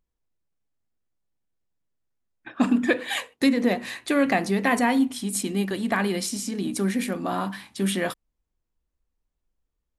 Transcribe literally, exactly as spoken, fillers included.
对对对对，就是感觉大家一提起那个意大利的西西里，就是什么，就是